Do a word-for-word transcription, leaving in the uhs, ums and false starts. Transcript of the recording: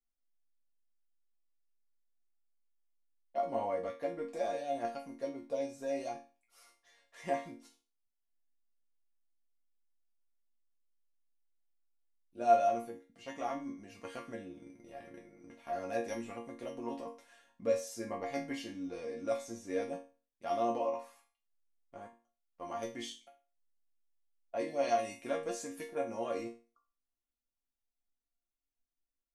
لا، ما هو يبقى الكلب بتاعي، يعني هخاف من الكلب بتاعي ازاي يعني؟ يعني لا لا، انا في بشكل عام مش بخاف من، يعني من من الحيوانات، يعني مش بخاف من الكلاب والقطط. بس ما بحبش ال- اللحس الزياده. يعني انا بقرف، فاهم؟ فما احبش. ايوه، يعني الكلاب، بس الفكره ان هو ايه.